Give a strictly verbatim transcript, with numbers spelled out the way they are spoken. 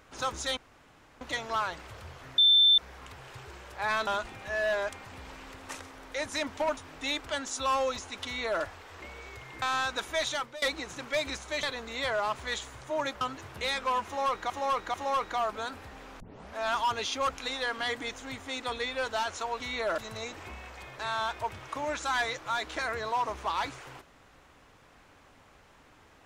self-sinking line. And uh, uh, it's important. Deep and slow is the key here. Uh, the fish are big. It's the biggest fish in the year. I fish forty pound Egor fluorocarbon uh, on a short leader, maybe three feet a leader. That's all year you need. Uh, of course, I I carry a lot of life.